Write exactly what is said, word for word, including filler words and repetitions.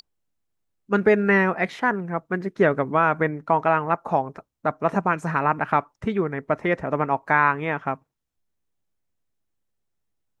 มันเป็นแนวแอคชั่นครับมันจะเกี่ยวกับว่าเป็นกองกำลังรับของแบบรัฐบาลสหรัฐนะครับที่อยู่ในประเทศแถวตะวันออกกลางเนี่ยครับ